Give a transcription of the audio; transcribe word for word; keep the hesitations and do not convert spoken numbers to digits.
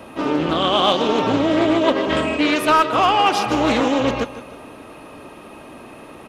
На лугу и за каждую